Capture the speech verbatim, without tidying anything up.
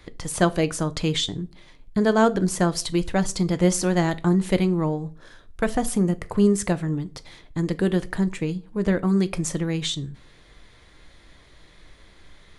to self-exaltation, and allowed themselves to be thrust into this or that unfitting role, professing that the Queen's government and the good of the country were their only consideration.